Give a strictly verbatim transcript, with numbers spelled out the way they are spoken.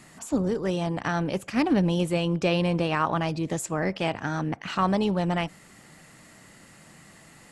Absolutely. And um, it's kind of amazing day in and day out when I do this work at um, how many women I